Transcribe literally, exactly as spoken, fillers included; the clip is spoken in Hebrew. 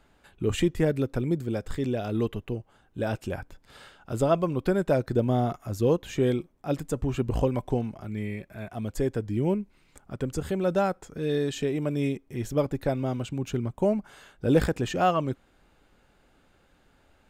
להושיט יד לתלמיד ולהתחיל להעלות אותו לאט לאט. אז הרמב"ם נותן את ההקדמה הזאת של אל תצפו שבכל מקום אני אמצא את הדיון. אתם צריכים לדעת שאם אני הסברתי כאן מה המשמעות של מקום, ללכת לשאר המקום,